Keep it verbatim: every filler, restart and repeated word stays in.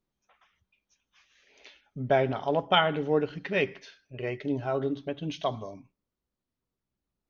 Bijna alle paarden worden gekweekt, rekening houdend met hun stamboom.